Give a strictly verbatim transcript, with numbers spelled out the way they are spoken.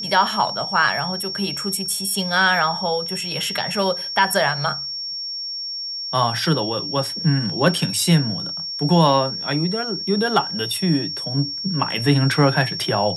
比较好的话，然后就可以出去骑行啊，然后就是也是感受大自然嘛。啊，是的，我我嗯，我挺羡慕的，不过啊，有点儿有点儿懒得去从买自行车开始挑。